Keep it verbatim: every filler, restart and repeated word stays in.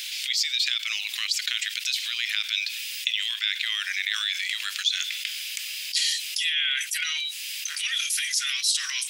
We see this happen all across the country, but this really happened in your backyard in an area that you represent. Yeah, you know, one of the things that I'll start off